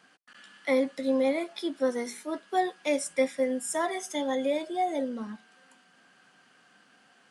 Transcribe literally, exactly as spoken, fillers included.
El primer equipo de fútbol es Defensores de Valeria del Mar.